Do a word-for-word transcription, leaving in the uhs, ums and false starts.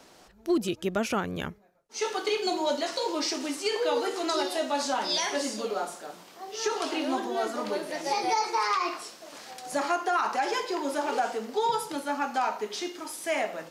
будь-які бажання. Що потрібно було для того, щоб зірка виконала це бажання? Скажіть, будь ласка, що потрібно було зробити? Загадати. Загадати. А як його загадати? Вголосно загадати чи про себе?